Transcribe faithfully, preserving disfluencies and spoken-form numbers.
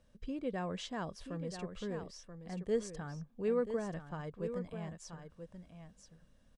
repeated our shouts for Mister Bruce, and this time we were gratified with an answer.